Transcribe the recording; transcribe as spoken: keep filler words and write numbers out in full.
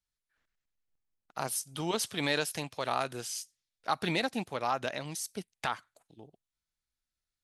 As duas primeiras temporadas. A primeira temporada é um espetáculo.